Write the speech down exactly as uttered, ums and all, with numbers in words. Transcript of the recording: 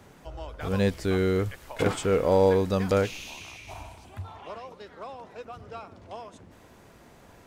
We need to capture all of them back.